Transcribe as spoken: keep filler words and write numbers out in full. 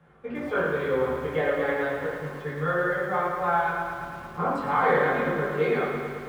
The Kickstarter video was the Ghetto Gang Life for Mystery Murder improv class. I'm tired, I need a potato.